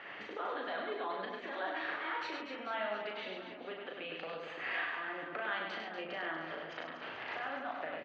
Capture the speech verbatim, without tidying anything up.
Well, there's only on the cellar. I actually did my audition with the Beatles, and Brian turned me down for the stuff. I was not very